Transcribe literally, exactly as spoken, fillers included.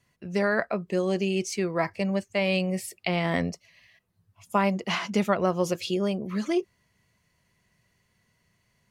their ability to reckon with things and find different levels of healing really